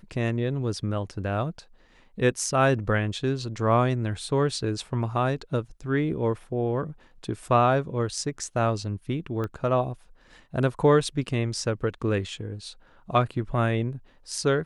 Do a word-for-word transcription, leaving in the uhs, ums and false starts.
canyon was melted out, its side branches drawing their sources from a height of three or four to five or six thousand feet were cut off, and of course became separate glaciers, occupying circ